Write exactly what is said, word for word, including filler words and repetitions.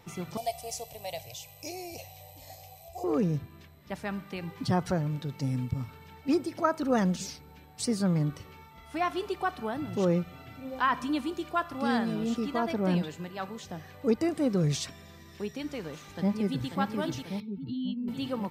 Quando é que foi a sua primeira vez? E... Ui. Já foi há muito tempo. Já foi há muito tempo. vinte e quatro anos, precisamente. Foi há vinte e quatro anos? Foi. Ah, tinha vinte e quatro tinha anos. vinte e quatro que idade é que tem hoje, Maria Augusta? oitenta e dois. oitenta e dois, portanto, oitenta e dois. Tinha vinte e quatro anos. E diga-me